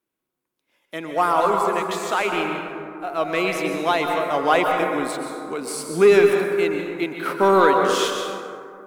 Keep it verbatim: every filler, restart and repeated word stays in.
And wow, it was an exciting, amazing life, a life that was, was lived in, encouraged,